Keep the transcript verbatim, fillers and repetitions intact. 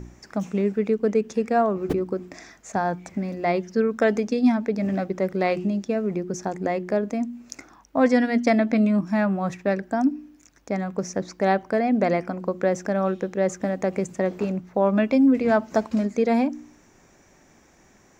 तो complete video को देखिएगा और वीडियो को साथ में लाइक ज़रूर कर दीजिए। यहाँ पे जिन्होंने अभी तक लाइक नहीं किया वीडियो को साथ लाइक कर दें, और जो मेरे चैनल पे न्यू है मोस्ट वेलकम। चैनल को सब्सक्राइब करें, बेल आइकन को प्रेस करें, ऑल पे प्रेस करें ताकि इस तरह की इन्फॉर्मेटिव वीडियो आप तक मिलती रहे।